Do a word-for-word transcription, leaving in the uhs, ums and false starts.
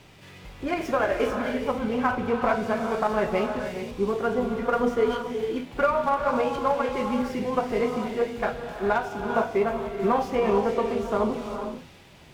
E é isso, galera. Esse vídeo só foi bem rapidinho pra avisar que eu vou estar no evento. E vou trazer um vídeo pra vocês. E provavelmente não vai ter vídeo segunda-feira. Esse vídeo vai ficar na segunda-feira. Não sei ainda, tô pensando.